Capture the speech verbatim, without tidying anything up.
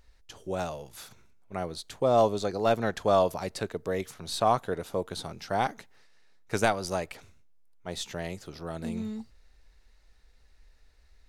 twelve. When I was twelve, it was like eleven or twelve, I took a break from soccer to focus on track because that was like my strength was running. Mm-hmm.